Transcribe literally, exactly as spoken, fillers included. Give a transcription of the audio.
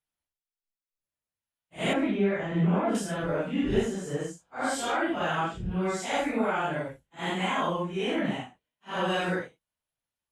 Every year, an enormous number of new businesses are started by entrepreneurs everywhere on Earth, and now over the internet. However,